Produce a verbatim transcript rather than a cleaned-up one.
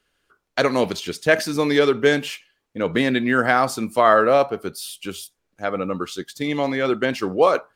I don't know if it's just Texas on the other bench, you know, being in your house and fired up, if it's just having a number six team on the other bench or what.